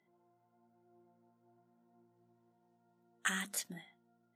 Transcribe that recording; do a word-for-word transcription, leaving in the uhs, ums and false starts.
Atme